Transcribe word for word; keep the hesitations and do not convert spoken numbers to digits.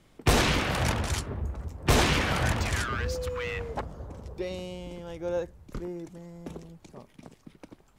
Our terrorists win. Damn, I got a clip, man. Oh.